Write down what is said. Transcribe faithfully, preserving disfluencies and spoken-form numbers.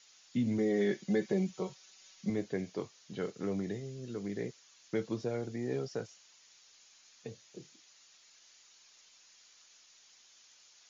y me, me tentó, me tentó. Yo lo miré, lo miré, me puse a ver videos así. Este,